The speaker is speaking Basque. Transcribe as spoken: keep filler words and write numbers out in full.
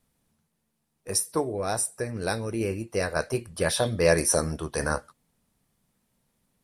Ez dugu ahazten lan hori egiteagatik jasan behar izan dutena.